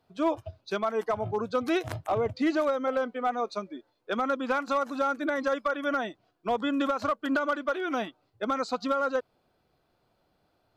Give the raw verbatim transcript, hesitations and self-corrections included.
से माने काम करूछंती आ एठी जो एमएलए एमपी माने अछंती एमाने विधानसभा को जाती ना जाई परिबे नहीं नवीन निवास पिंडा मारी परिबे नहीं एमाने सचिवालय